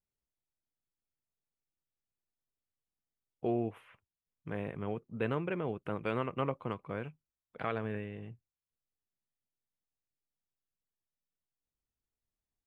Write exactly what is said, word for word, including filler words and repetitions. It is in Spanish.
Uf, me, me, gust- de nombre me gustan, pero no, no, no los conozco. A ver, háblame de...